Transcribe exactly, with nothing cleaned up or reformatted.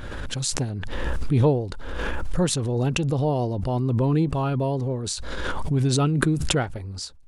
Just then, behold, Percival entered the hall upon the bony piebald horse, with his uncouth trappings.